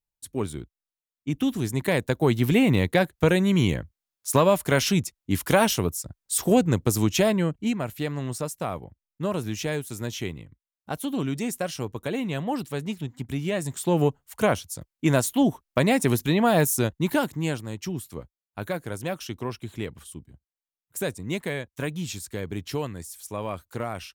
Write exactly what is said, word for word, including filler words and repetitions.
используют. И тут возникает такое явление, как паронимия. Слова «вкрошить» и «вкрашиваться» сходны по звучанию и морфемному составу, но различаются значением. Отсюда у людей старшего поколения может возникнуть неприязнь к слову «вкрашиться». И на слух понятие воспринимается не как нежное чувство, а как размягшие крошки хлеба в супе. Кстати, некая трагическая обреченность в словах «краш»